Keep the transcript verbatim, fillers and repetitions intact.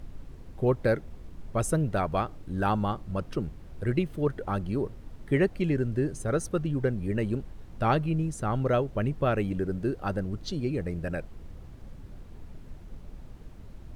Quarter, பசங் தாவா, லாமா மற்றும் ரிடிஃபோர்ட் ஆகியோர் கிழக்கிலிருந்து சரஸ்வதியுடன் இணையும் தாகினி சாம்ராவ் பனிப்பாறையிலிருந்து அதன் உச்சியை அடைந்தனர்.